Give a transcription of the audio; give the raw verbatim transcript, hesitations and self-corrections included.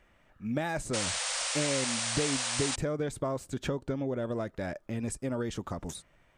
Massa, and they they tell their spouse to choke them or whatever like that, and it's interracial couples.